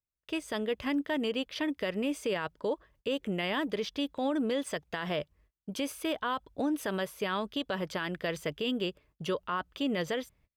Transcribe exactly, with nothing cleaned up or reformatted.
के संगठन का निरीक्षण करने से आपको एक नया दृष्टिकोण मिल सकता है, जिससे आप उन समस्याओं की पहचान कर सकेंगे जो आपकी नज़र